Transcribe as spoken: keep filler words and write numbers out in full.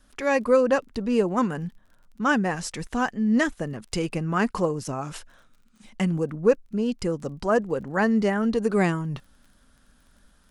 After I growed up to be a woman, my master thought nothing of taking my clothes off, and would whip me till the blood would run down to the ground.